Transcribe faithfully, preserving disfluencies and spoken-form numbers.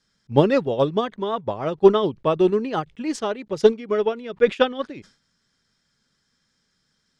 મને વોલમાર્ટમાં બાળકોના ઉત્પાદનોની આટલી સારી પસંદગી મળવાની અપેક્ષા નહોતી.